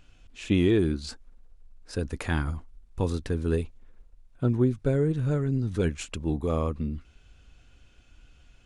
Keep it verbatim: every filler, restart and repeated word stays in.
"She is," said the cow, positively, "and we've buried her in the vegetable garden."